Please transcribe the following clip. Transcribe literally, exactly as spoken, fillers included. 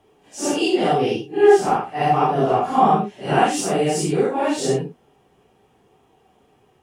So email me, nerdtalk at hotmail dot com, and I just might answer your question